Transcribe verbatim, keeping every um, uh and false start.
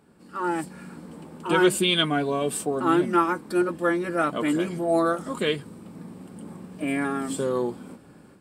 Uh, Give I'm, Athena my love for me. I'm not going to bring it up okay. anymore. Okay. And so